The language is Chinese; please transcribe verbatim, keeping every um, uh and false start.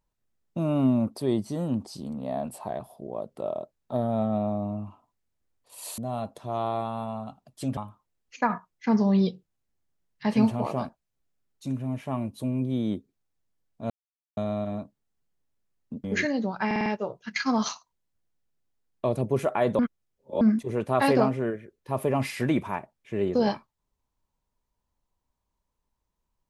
嗯，最近几年才火的，嗯、那他经常上上综艺还挺火的。经常上，经常上综艺，不是那种 idol，他唱的好。哦，他不是 idol，嗯哦，嗯就是他非常，idol，是他非常实力派，是这意思对吧？